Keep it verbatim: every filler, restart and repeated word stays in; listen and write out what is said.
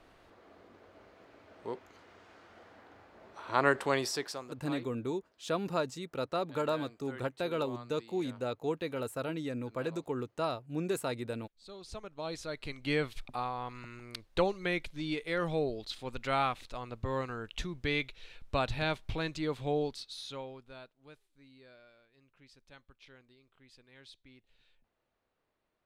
ವರ್ಧನೆಗೊಂಡು ಶಂಭಾಜಿ ಪ್ರತಾಪ್ಗಢ ಮತ್ತು ಘಟ್ಟಗಳ ಉದ್ದಕ್ಕೂ ಇದ್ದ ಕೋಟೆಗಳ ಸರಣಿಯನ್ನು ಪಡೆದುಕೊಳ್ಳುತ್ತಾ ಮುಂದೆ ಸಾಗಿದನು. So some advice I can give, um, don't make the air holes for the draft on the burner too big, but have plenty of holes so that with the uh, increase in temperature and the increase in airspeed